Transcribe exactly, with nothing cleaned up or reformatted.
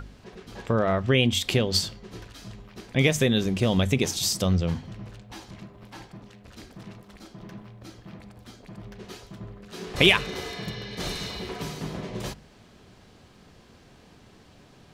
For uh, ranged kills. I guess that doesn't kill him. I think it just stuns him. Hey, yeah.